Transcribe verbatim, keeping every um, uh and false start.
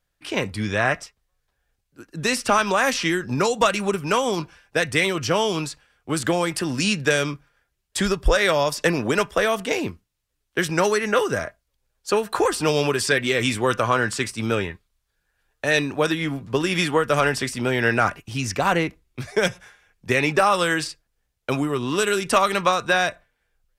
You can't do that. This time last year, nobody would have known that Daniel Jones was going to lead them to the playoffs and win a playoff game. There's no way to know that. So, of course, no one would have said, yeah, he's worth one hundred sixty million dollars. And whether you believe he's worth one hundred sixty million dollars or not, he's got it. Danny Dollars. And we were literally talking about that